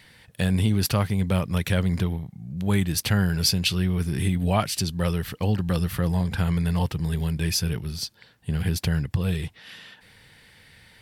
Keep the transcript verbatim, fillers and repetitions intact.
And he was talking about like having to wait his turn. Essentially, with he watched his brother, older brother, for a long time, and then ultimately one day said it was, you know, his turn to play.